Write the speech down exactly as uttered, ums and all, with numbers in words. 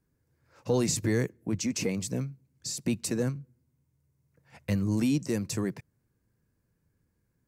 Holy Spirit, would you change them, speak to them, and lead them to repent?